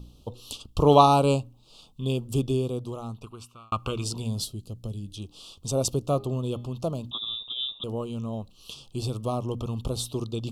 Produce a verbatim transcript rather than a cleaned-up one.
provare né vedere durante questa Paris Games Week a Parigi. Mi sarei aspettato uno degli appuntamenti, che vogliono riservarlo per un press tour dedicato